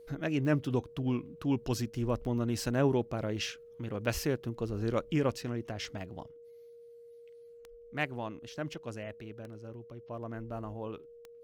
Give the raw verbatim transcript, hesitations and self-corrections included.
megint nem tudok túl, túl pozitívat mondani, hiszen Európára is, amiről beszéltünk, az az irracionalitás megvan. Megvan, és nem csak az é pében, az Európai Parlamentben, ahol